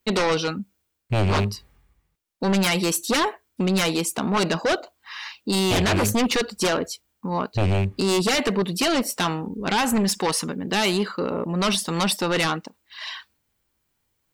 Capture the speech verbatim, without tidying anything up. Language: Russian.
не должен. Угу. Вот. У меня есть я, у меня есть там мой доход, и угу. надо с ним что-то делать. Вот. Угу. И я это буду делать там разными способами, да, их множество-множество вариантов.